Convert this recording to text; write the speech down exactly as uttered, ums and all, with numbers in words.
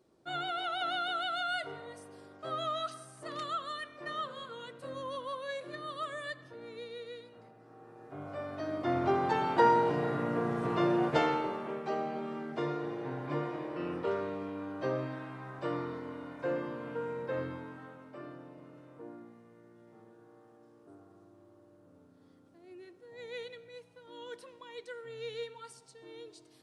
Dream was changed